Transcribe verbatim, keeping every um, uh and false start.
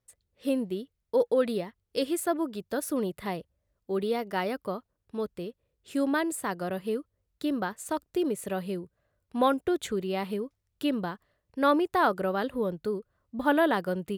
ହିନ୍ଦୀ ଓ ଓଡ଼ିଆ ଏହିସବୁ ଗୀତ ଶୁଣିଥାଏ । ଓଡ଼ିଆ ଗାୟକ ମୋତେ ହ୍ୟୁମାନ ସାଗର ହେଉ କିମ୍ବା ଶକ୍ତି ମିଶ୍ର ହେଉ, ମଣ୍ଟୁ ଛୁରିଆ ହେଉ କିମ୍ବା ନମିତା ଅଗ୍ରୱାଲ ହୁଅନ୍ତୁ ଭଲ ଲାଗନ୍ତି ।